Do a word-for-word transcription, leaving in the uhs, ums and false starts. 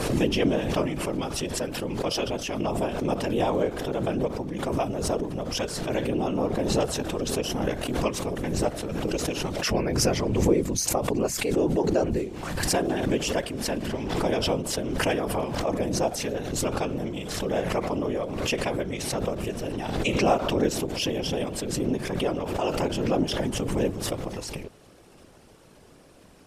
Będziemy tą informację w centrum poszerzać o nowe materiały, które będą publikowane zarówno przez Regionalną Organizację Turystyczną, jak i Polską Organizację Turystyczną. Członek zarządu województwa podlaskiego Bogdan Dyjuch. Chcemy być takim centrum kojarzącym krajowo organizacje z lokalnymi, które proponują ciekawe miejsca do odwiedzenia i dla turystów przyjeżdżających z innych regionów, ale także dla mieszkańców województwa podlaskiego.